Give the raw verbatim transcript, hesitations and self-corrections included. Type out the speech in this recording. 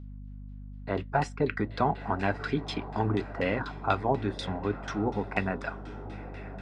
Elle passe quelque temps en Afrique et Angleterre avant de son retour au Canada.